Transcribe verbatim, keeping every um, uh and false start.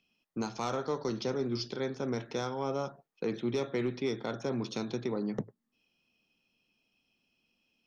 Nafarroako kontserba industriarentzat merkeagoa da zainzuria Perutik ekartzea Murchantetik baino.